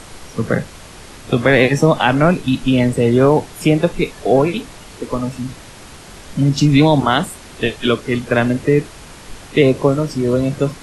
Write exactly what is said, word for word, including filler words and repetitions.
Súper, súper eso, Arnold, y, y en serio siento que hoy te conocí muchísimo más de lo que literalmente te he conocido en estos